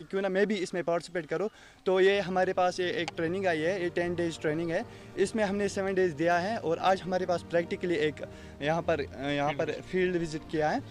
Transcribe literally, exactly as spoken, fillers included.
क्यों ना मैं भी इसमें पार्टिसिपेट करूं। तो ये हमारे पास ये एक ट्रेनिंग आई है, ये टेन डेज़ ट्रेनिंग है। इसमें हमने सेवन डेज़ दिया है और आज हमारे पास प्रैक्टिकली एक यहाँ पर यहाँ पर फील्ड विज़िट किया है।